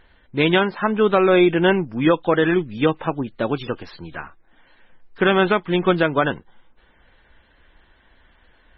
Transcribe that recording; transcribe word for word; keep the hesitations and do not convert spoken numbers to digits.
내년 삼조 달러에 이르는 무역 거래를 위협하고 있다고 지적했습니다. 그러면서 블링컨 장관은